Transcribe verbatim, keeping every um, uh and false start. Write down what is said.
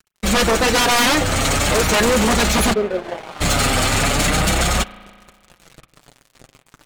होता जा रहा है और जर्नी बहुत अच्छे से बन रही है।